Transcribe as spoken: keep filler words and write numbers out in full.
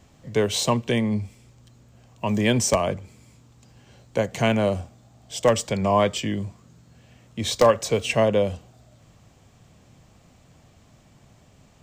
there's something on the inside that kind of starts to gnaw at you. You start to try to